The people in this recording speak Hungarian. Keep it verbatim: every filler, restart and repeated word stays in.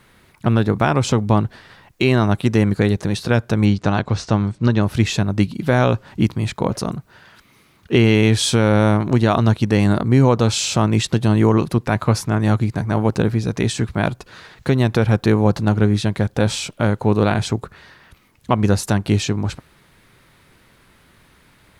a nagyobb városokban. Én annak idején, mikor egyetemista lettem, így találkoztam nagyon frissen a Digivel, itt Miskolcon. És uh, ugye annak idején a műholdasan is nagyon jól tudták használni, akiknek nem volt előfizetésük, mert könnyen törhető volt a Nagravision kettes uh, kódolásuk, amit aztán később most